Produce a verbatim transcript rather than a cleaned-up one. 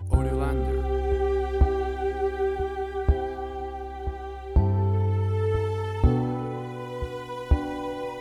Audiollander.